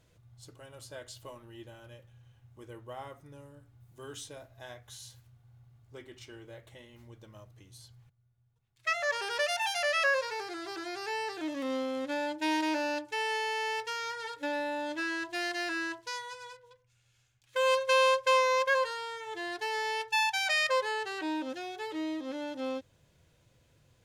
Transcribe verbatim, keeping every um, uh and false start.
soprano saxophone reed on it with a Ravner Versa X ligature that came with the mouthpiece.